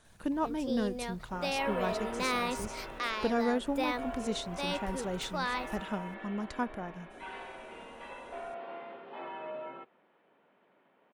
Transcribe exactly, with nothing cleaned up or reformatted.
Could not make notes in class or write exercises, but I wrote all my compositions and translations at home on my typewriter.